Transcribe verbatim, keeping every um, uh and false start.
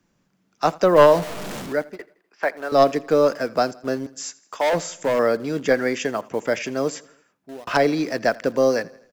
After all, rapid technological advancements calls for a new generation of professionals who are highly adaptable and